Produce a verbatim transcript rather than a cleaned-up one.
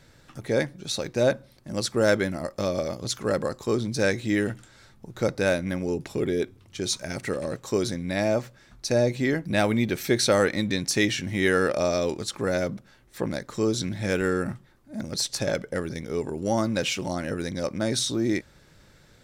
Okay, just like that. And let's grab in our uh, let's grab our closing tag here. We'll cut that and then we'll put it just after our closing nav tag here. Now we need to fix our indentation here. Uh, let's grab from that closing header and let's tab everything over one. That should line everything up nicely.